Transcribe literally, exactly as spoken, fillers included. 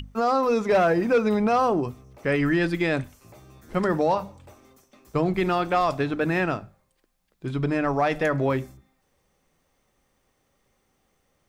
know this guy. He doesn't even know. Okay, here he is again. Come here, boy. Don't get knocked off. There's a banana. There's a banana right there, boy.